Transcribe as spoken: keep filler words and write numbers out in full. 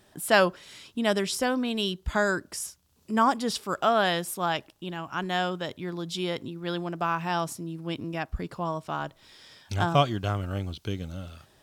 So, you know, there's so many perks, not just for us, like, you know, I know that you're legit and you really want to buy a house and you went and got pre-qualified. I um, thought your diamond ring was big enough.